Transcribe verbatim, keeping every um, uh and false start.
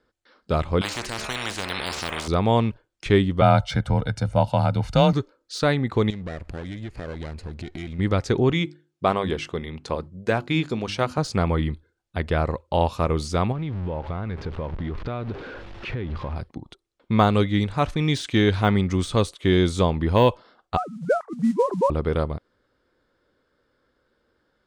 در حالی که تخمین میزنیم آخر زمان کی و چطور اتفاق خواهد افتاد، سعی میکنیم بر پایه فرآیندهای علمی و تئوری بنایش کنیم تا دقیق مشخص نماییم اگر آخر زمانی واقعا اتفاق بیفتد کی خواهد بود. معنای این حرف این نیست که همین روز هاست که زامبی ها بالا بروند.